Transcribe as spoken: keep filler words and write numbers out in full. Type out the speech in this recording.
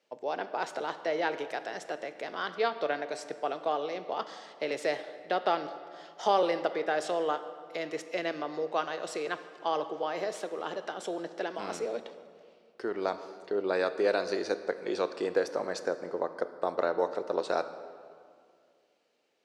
vuoden päästä lähtee jälkikäteen sitä tekemään ja todennäköisesti paljon kalliimpaa. Eli se datan hallinta pitäisi olla entistä enemmän mukana jo siinä alkuvaiheessa, kun lähdetään suunnittelemaan mm. asioita. Kyllä, kyllä. Ja tiedän siis, että isot kiinteistöomistajat, niin kuin vaikka Tampereen vuokratalo